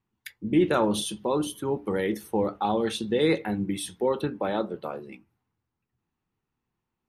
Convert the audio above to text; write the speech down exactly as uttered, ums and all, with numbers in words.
Beta was supposed to operate four hours a day and be supported by advertising.